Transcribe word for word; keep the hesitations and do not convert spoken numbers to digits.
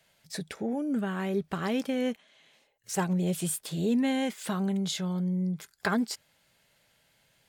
zu tun, weil beide, sagen wir, Systeme fangen schon ganz